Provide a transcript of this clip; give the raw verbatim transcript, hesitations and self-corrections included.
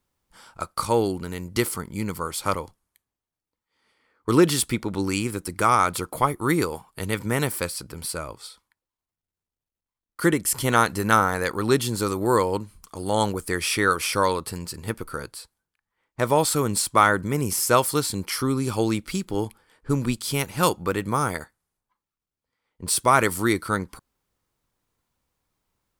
a cold and indifferent universe huddle. Religious people believe that the gods are quite real and have manifested themselves. Critics cannot deny that religions of the world, along with their share of charlatans and hypocrites, have also inspired many selfless and truly holy people whom we can't help but admire. In spite of reoccurring